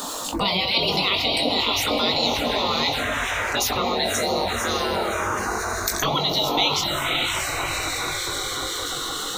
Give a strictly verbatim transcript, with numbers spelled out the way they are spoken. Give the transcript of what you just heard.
But if anything I can do to help somebody improve on, that's what I want to do. Um, I want to just make sure that